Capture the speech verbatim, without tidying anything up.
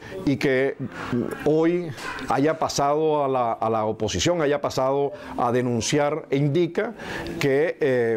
y que hoy haya pasado a la, a la oposición, haya pasado a denunciar, indica que eh,